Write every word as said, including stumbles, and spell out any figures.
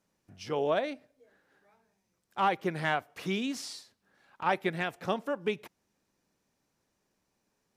joy. I can have peace. I can have comfort because